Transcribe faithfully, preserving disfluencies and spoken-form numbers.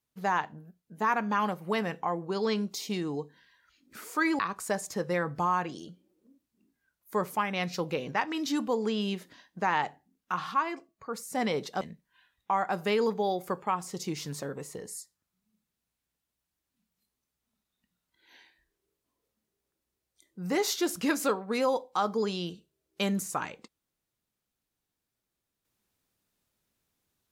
that that amount of women are willing to free access to their body for financial gain. That means you believe that a high percentage of them are available for prostitution services. This just gives a real ugly insight.